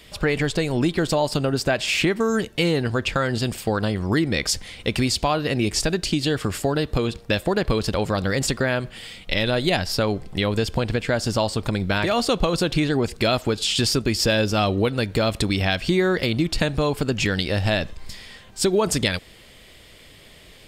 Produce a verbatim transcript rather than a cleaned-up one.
It's pretty interesting. Leakers also noticed that Shiver In returns in Fortnite Remix. It can be spotted in the extended teaser for Fortnite post that Fortnite posted over on their Instagram. And uh, yeah, so, you know, this point of interest is also coming back. They also posted a teaser with Guff, which just simply says, uh, what in the Guff do we have here? A new tempo for the journey ahead. So once again,